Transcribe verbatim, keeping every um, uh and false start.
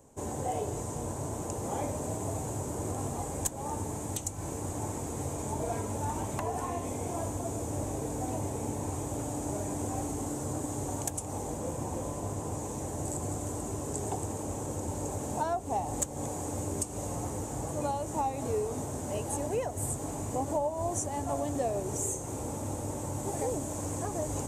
Your wheels, the holes, and the windows. Okay. Okay.